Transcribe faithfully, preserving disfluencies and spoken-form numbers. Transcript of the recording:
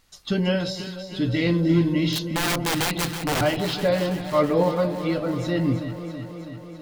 Tunnels, zudem nun nicht mehr benötigten Haltestellen, verloren ihren Sinn.